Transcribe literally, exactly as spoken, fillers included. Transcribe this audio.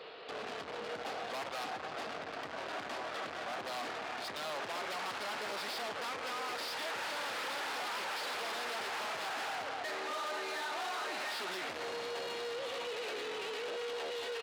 Barda. Barda, snel. Barda maakt ruimte voor zichzelf. Barda, schitterend. Subliem.